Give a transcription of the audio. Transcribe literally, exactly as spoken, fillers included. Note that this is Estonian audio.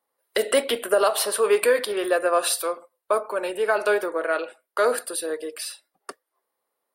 Et tekitada lapses huvi köögiviljade vastu, paku neid igal toidu korral, ka õhtusöögiks.